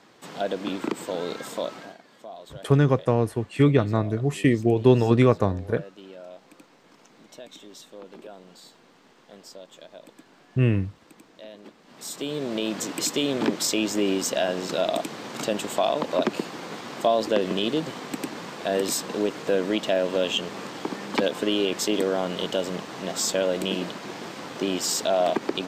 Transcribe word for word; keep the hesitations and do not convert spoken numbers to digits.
전에 갔다 와서 기억이 안 나는데 혹시 뭐 넌 어디 갔다 왔는데? 음. Steam needs Steam sees these as uh, potential file like files that are needed, as with the retail version. To, for the E X E to run, it doesn't necessarily need these uh,